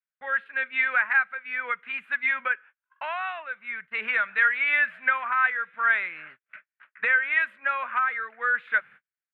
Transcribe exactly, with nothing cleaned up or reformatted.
portion of you, a half of you, a piece of you, but all of you to him. There is no higher praise. There is no higher worship.